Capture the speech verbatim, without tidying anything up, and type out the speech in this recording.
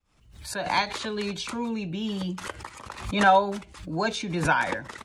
to actually truly be, you know, what you desire.